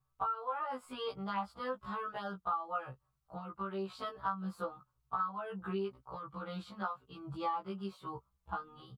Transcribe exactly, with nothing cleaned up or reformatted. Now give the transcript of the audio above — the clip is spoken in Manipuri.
ꯄꯥꯋꯔ ꯑꯁꯤ ꯅꯦꯁꯅꯦꯜ ꯊꯔꯃꯦꯜ ꯄꯥꯋꯔ ꯀꯣꯔꯄꯣꯔꯦꯁꯟ ꯑꯃꯁꯨꯡ ꯄꯥꯋꯔ ꯒ꯭ꯔꯤꯗ ꯀꯣꯔꯄꯣꯔꯦꯁꯟ ꯑꯣꯐ ꯏꯟꯗꯤꯌꯥꯗꯒꯤꯁꯨ ꯐꯪꯏ꯫